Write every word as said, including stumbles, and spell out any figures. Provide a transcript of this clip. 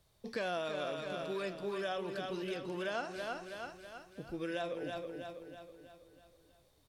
que, que puguem cobrar el que podria cobrar, ho cobrarà... Ho, ho,